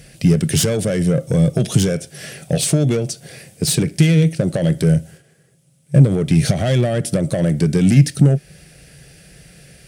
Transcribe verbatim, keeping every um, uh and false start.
Die heb ik er zelf even uh, opgezet als voorbeeld. Dat selecteer ik, dan kan ik de... En dan wordt die gehighlight, dan kan ik de delete knop